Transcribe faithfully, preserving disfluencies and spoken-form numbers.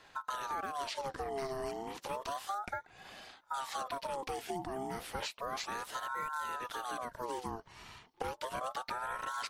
Riesco a dormirlo en mi treinta y cinco y ciento treinta y cinco en una fastuosa ceremonia de querido pulido. Prácticamente todos los reyes